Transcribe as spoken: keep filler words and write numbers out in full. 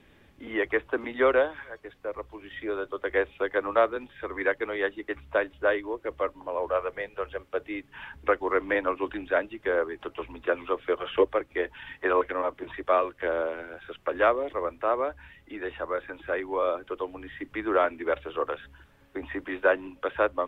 I aquesta millora, aquesta reposició de tota aquesta canonada ens servirà que no hi hagi aquells talls d'aigua que, per, malauradament, doncs, hem patit recurrentment els últims anys i que bé, tots els mitjans us heu fet ressò perquè era la canonada principal que s'espatllava, rebentava i deixava sense aigua tot el municipi durant diverses hores. A principis d'any passat vam